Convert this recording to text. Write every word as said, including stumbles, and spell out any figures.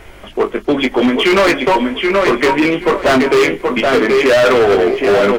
transporte público. Menciono esto, menciono porque es bien importante diferenciar o, o